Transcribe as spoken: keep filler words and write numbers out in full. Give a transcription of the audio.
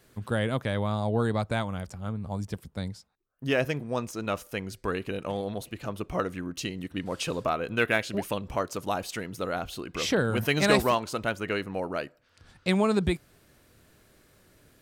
Great. Okay. Well, I'll worry about that when I have time and all these different things. Yeah, I think once enough things break and it almost becomes a part of your routine, you can be more chill about it. And there can actually be fun parts of live streams that are absolutely broken. Sure. When things and go th- wrong, sometimes they go even more right. And one of the big